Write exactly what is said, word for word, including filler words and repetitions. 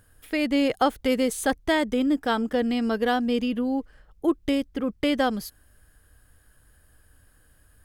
तोह्फे दे हफ्ते दे सत्तै दिन कम्म करने मगरा मेरी रूह् हुट्टे त्रुट्टे दा मसूस होआ दी ऐ।